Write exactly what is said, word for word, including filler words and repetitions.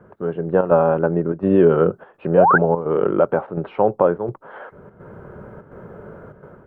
Ouais, j'aime bien la, la mélodie, euh, j'aime bien comment euh, la personne chante, par exemple.